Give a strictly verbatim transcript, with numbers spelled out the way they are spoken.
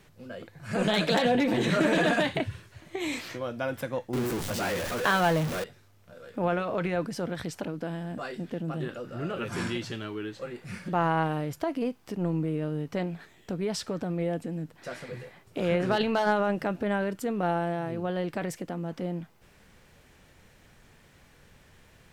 Unai. Unai, claro, hori baina. Dantzako untu. Ah, vale. Bai. Igual hori daukezu registrauta. Bai, patirauta. Nuna gertzen dizen hau berez? Ba, ez dakit nun bi daudeten. Toki askotan bidatzen dut. Txasopete. Ez balin badaban kanpena gertzen, ba, igual elkarrezketan baten.